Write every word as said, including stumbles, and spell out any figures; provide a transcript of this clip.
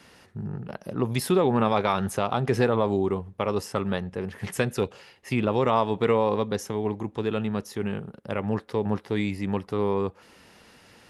Mm, eh, L'ho vissuta come una vacanza, anche se era lavoro, paradossalmente, perché nel senso sì, lavoravo, però vabbè, stavo col gruppo dell'animazione, era molto, molto easy, molto...